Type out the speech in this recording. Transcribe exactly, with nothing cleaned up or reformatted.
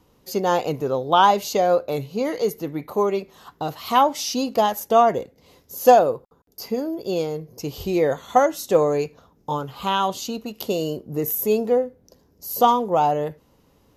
tonight and did a live show, and here is the recording of how she got started. So tune in to hear her story on how she became the singer, songwriter,